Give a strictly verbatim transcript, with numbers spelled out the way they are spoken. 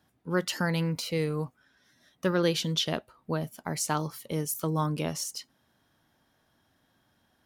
returning to the relationship with ourself is the longest.